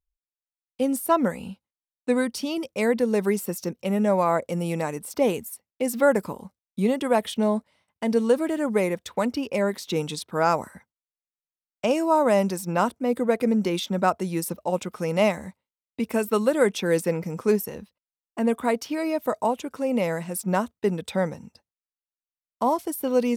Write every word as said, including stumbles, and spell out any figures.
In summary, the routine air delivery system in an O R in the United States is vertical, unidirectional, and delivered at a rate of twenty air exchanges per hour. A O R N does not make a recommendation about the use of ultra-clean air because the literature is inconclusive and the criteria for ultra-clean air has not been determined. All facilities